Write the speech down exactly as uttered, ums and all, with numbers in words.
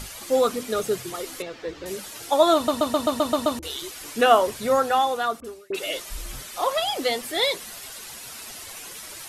full of hypnosis life fanfiction. All of me. No, you're not allowed to read it. Oh, hey, Vincent!